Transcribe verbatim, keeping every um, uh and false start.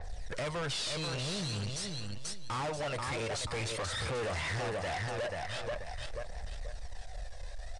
ever she needs, I want to create a space for her to have that.